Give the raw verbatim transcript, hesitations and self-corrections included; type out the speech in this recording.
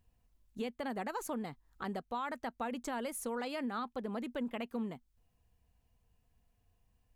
எத்தனை தடவை சொன்னேன், அந்த பாடத்தை படிச்சாலே சுளையா நாற்பது மதிப்பெண் கிடைக்கும்னு.